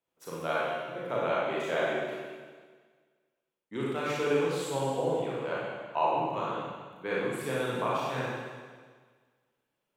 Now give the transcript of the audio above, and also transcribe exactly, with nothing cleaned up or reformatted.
Tımlar ne kadar geçerli ki? Yurttaşlarımız son on yılda Avrupa'nın ve Rusya'nın başkent